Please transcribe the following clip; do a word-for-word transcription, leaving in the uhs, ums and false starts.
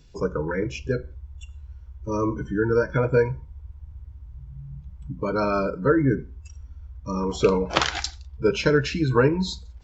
with like a ranch dip, um, if you're into that kind of thing. But uh, very good. Um, so the cheddar cheese rings,